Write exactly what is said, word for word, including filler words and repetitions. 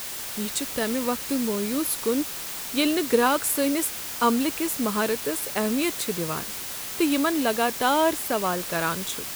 یہ چھ تمہ وقتہٕ مویوٗس کن ییٚلہ نہٕ گراک سٲنس عملہ کس مہارتس اہمیت چھ دوان تہٕ یمن لگاتار سوال کران چھ۔